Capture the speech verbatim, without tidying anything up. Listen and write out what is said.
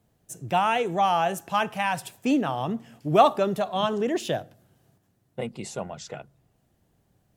Guy Raz, podcast phenom, welcome to On Leadership. Thank you so much, Scott.